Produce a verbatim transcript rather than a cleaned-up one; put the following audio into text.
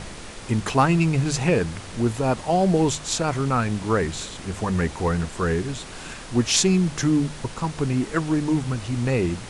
inclining his head with that almost saturnine grace, if one may coin a phrase, which seemed to accompany every movement he made,